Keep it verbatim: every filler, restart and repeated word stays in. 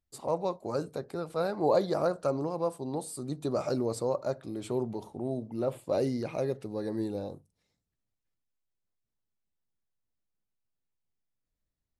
اصحابك وعيلتك كده فاهم، واي حاجه بتعملوها بقى في النص دي بتبقى حلوه، سواء اكل شرب خروج لف، اي حاجه بتبقى جميله يعني.